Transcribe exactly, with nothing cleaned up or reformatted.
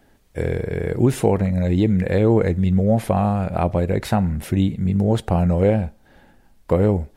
Øh, udfordringerne i hjemmet er jo, at min mor og far arbejder ikke sammen, fordi min mors paranoia gør jo,